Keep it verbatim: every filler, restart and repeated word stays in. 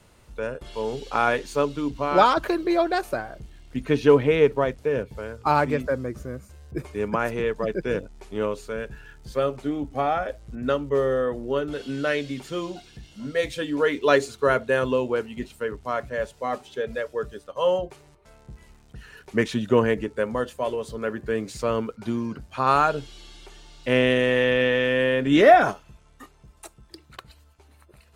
That boom. All right, some dude pod. Why I couldn't be on that side? Because your head right there, fam. Uh, I guess that makes sense. In my head right there. You know what I'm saying? Some dude pod number one ninety-two. Make sure you rate, like, subscribe, download wherever you get your favorite podcast. Barbershop Network is the home. Make sure you go ahead and get that merch. Follow us on everything. Some Dude Pod. And yeah.